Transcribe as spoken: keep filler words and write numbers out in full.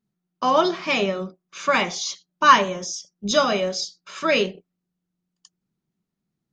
All hail, fresh, pious, joyous, free!